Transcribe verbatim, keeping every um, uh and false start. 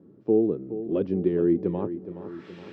full and legendary democracy.